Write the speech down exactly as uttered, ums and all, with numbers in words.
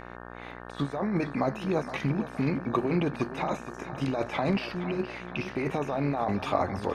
Zusammen mit Matthias Knudsen gründete Tass die Lateinschule, die später seinen Namen tragen sollte.